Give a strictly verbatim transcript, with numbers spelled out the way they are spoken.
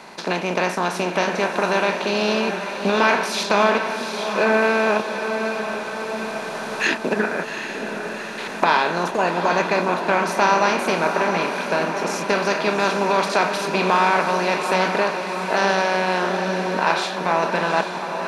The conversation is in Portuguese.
que nem te interessam assim tanto e a perder aqui marcos históricos. Uh... Pá, não sei, mas olha, Game of Thrones está lá em cima para mim, portanto, se temos aqui o mesmo gosto, já percebi Marvel e etcétera, uh, acho que vale a pena dar